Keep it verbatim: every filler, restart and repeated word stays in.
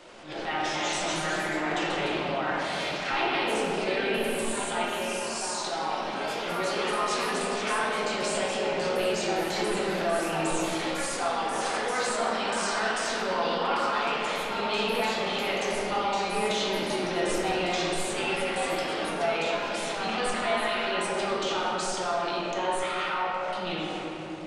With that Jackson Mercury retrograde more. Chiron is a very psychic stone. It really helps you to tap into your psychic abilities, your intuitive abilities. So before something starts to go awry, you may get a hit, oh, maybe I shouldn't do this, maybe I should say this a different way. Because Chiron is a throat chakra stone, it does help communicate.